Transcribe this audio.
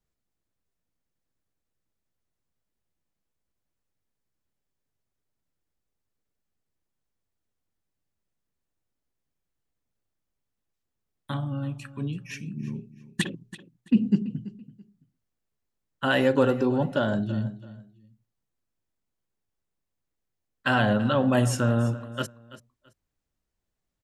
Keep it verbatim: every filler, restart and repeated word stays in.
Ai, que bonitinho. Ai, agora deu vontade. Ah, não, mas ah,